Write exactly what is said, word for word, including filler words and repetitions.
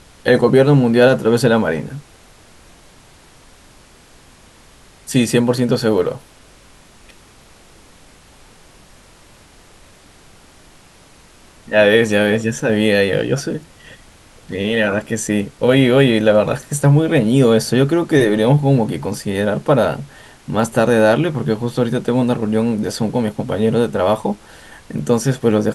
El gobierno mundial a través de la Marina. Sí, cien por ciento seguro. Ya ves, ya ves, ya sabía yo. Yo soy. Sí, la verdad es que sí. Oye, oye, la verdad es que está muy reñido eso. Yo creo que deberíamos como que considerar para más tarde darle, porque justo ahorita tengo una reunión de Zoom con mis compañeros de trabajo. Entonces, pues los